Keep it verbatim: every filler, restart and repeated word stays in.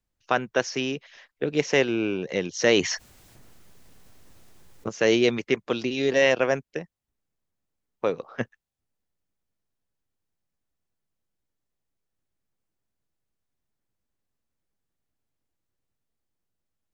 Fantasy, creo que es el, el seis. Entonces ahí en mis tiempos libres de repente juego.